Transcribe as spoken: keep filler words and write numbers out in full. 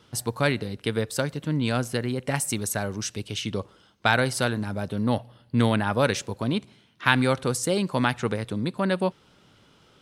کسب و کاری دارید که وبسایتتون نیاز داره یه دستی به سر و روش بکشید و برای سال نود و نه نونوارش بکنید، همیار توسعه این کمک رو بهتون میکنه و